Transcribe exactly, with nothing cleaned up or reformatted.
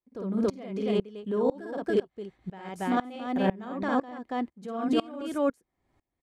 തൊണ്ണൂറ്റി രണ്ടിലെ ലോകകപ്പിൽ ബാറ്റ്സ്മാനെ റണ്ണൌട്ട് ആക്കാൻ ജോണി റോഡ്സ്